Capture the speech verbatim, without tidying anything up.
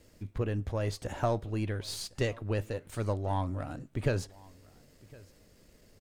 put in place to help leaders stick with it for the long run? Because